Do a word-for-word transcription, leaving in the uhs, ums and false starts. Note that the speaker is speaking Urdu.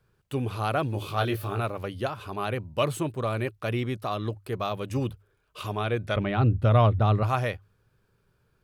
تمہارا مخالفانہ رویہ ہمارے برسوں پرانے قریبی تعلق کے باوجود ہمارے درمیان دراڑ ڈال رہا ہے۔